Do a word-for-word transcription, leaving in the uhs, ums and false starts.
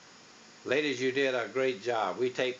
Ladies, you did a great job. We take